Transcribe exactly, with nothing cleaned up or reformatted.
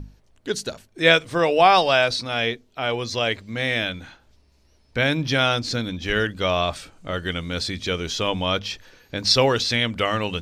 Good stuff. Yeah, for a while last night, I was like, man, Ben Johnson and Jared Goff are going to miss each other so much, and so are Sam Darnold and